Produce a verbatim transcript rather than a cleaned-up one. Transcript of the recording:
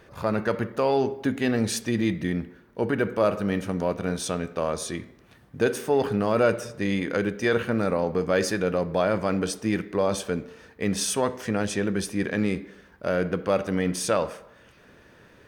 gaan 'n kapitaaltoekenningsstudie doen op die Departement van Water en Sanitasie. Dit volg nadat die ouditeur-generaal bewys het dat daar baie wanbestuur plaasvind en swak finansiële bestuur in die uh, departement self.